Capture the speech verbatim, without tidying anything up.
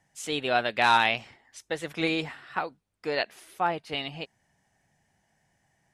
see the other guy, specifically how good at fighting he